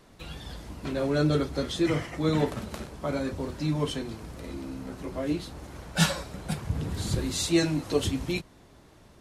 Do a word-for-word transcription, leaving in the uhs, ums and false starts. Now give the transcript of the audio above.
inaugurando los terceros Juegos Paradeportivos en, en nuestro país, seiscientos y pico.